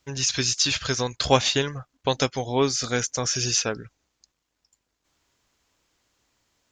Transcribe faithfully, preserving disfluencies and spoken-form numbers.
Le dispositif présente trois films, Pantapon Rose reste insaisissable.